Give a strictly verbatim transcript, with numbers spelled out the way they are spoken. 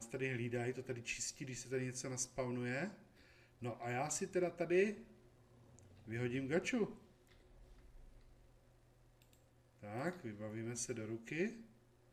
tady hlídá, je to tady čistí, když se tady něco naspawnuje. No a já si teda tady vyhodím gaču. Tak, vybavíme se do ruky.